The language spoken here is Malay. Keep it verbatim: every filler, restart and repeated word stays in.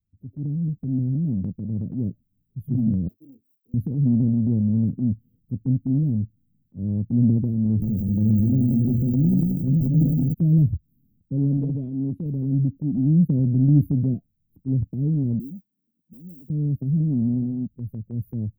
kekurangan pemahaman daripada rakyat khususnya masalah media mengenai kepentingan uh, perlembagaan Malaysia. Dalam mereka ini banyak-banyak masalah perlembagaan Malaysia. Dalam buku ini saya beli sejak sepuluh tahun lalu. Banyak saya fahami mengenai kuasa-kuasa